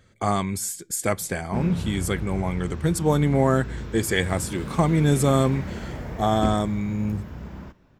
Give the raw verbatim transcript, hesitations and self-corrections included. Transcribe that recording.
um, st- steps down. He's like no longer the principal anymore. They say it has to do with communism. Um,